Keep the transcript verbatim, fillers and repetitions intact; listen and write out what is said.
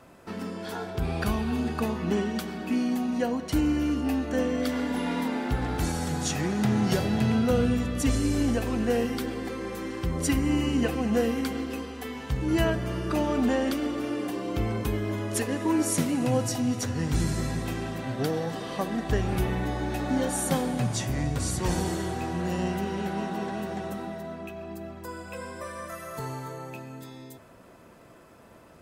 感覺你便有天地，全人類只有你，只有你一個你，這般使我痴情和肯定，一生全屬你。